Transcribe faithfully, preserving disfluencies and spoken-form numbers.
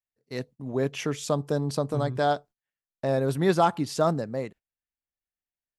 It Witch or something, something mm-hmm. like that. And it was Miyazaki's son that made it.